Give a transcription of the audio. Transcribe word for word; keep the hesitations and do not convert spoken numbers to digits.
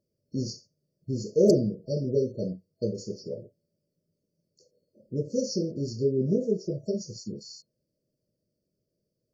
is his own unwelcome homosexuality. Repression is the removal from consciousness